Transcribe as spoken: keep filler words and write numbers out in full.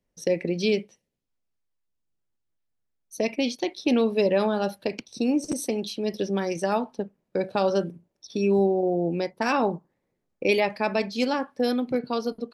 Você acredita? Você acredita que no verão ela fica quinze centímetros mais alta por causa que o metal ele acaba dilatando por causa do